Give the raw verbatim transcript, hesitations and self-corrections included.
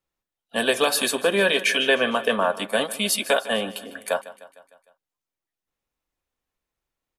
Nelle classi superiori eccelleva in matematica, in fisica e in chimica.